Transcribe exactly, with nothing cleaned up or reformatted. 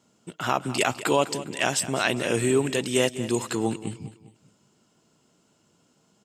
haben die Abgeordneten erstmal eine Erhöhung der Diäten durchgewunken.